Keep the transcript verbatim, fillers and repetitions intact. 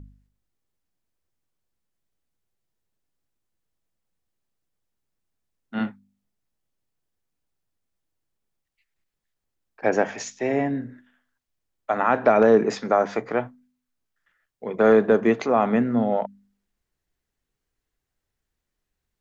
مم. كازاخستان. انا عدى عليا الاسم ده على فكرة. وده ده بيطلع منه.